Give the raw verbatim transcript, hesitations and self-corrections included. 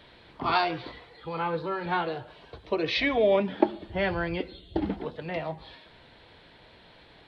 I, when I was learning how to put a shoe on, hammering it with a nail,